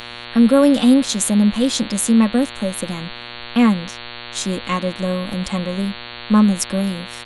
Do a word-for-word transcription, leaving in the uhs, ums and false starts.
I'm growing anxious and impatient to see my birthplace again. And, she added low and tenderly, Mama's grave.